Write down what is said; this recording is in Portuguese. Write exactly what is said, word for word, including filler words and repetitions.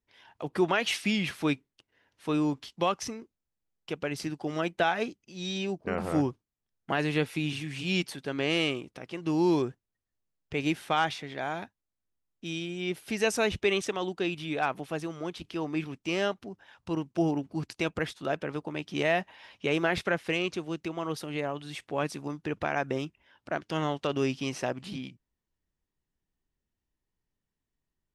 O que eu mais fiz foi, foi o kickboxing, que é parecido com o Muay Thai, e o Kung Aham. Fu. Mas eu já fiz Jiu-Jitsu também, Taekwondo, peguei faixa já. E fiz essa experiência maluca aí de, ah, vou fazer um monte aqui ao mesmo tempo, por, por um curto tempo pra estudar e pra ver como é que é. E aí mais pra frente eu vou ter uma noção geral dos esportes e vou me preparar bem pra me tornar um lutador aí, quem sabe, de